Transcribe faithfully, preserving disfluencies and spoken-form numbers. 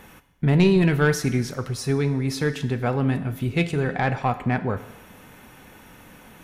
Many universities are pursuing research and development of vehicular ad hoc network.